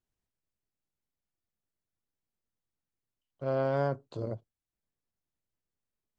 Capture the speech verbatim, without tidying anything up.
Ah, tá.